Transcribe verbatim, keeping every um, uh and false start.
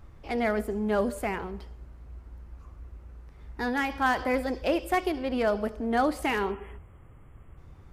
and there was no sound. And I thought, there's an eight second video with no sound.